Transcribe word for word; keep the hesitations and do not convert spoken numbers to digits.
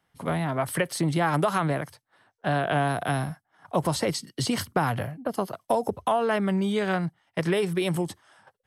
waar, ja, waar Fred sinds jaar en dag aan werkt, uh, uh, uh, ook wel steeds zichtbaarder. Dat dat ook op allerlei manieren het leven beïnvloedt.